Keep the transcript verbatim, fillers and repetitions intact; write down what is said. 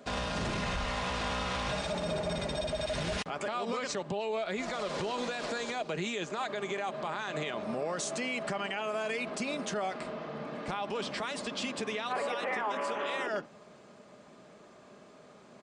I think Kyle Busch will blow up. He's going to blow that thing up, but he is not going to get out behind him. More steam coming out of that eighteen truck. Kyle Busch tries to cheat to the outside to get some air.